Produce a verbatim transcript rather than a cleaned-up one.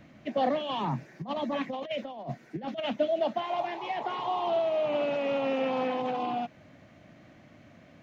Roa, balón para Claudito, la bola al segundo palo, Mendieta, ¡gol!